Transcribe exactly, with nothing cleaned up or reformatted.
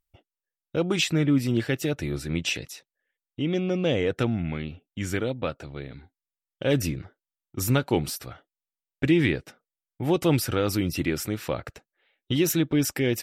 Обычно люди не хотят ее замечать. Именно на этом мы и зарабатываем. Один. Знакомство. Привет. Вот вам сразу интересный факт. Если поискать